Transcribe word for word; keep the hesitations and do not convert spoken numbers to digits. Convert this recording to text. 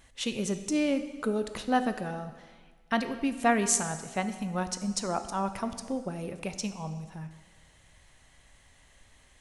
She is a dear, good, clever girl, and it would be very sad if anything were to interrupt our comfortable way of getting on with her.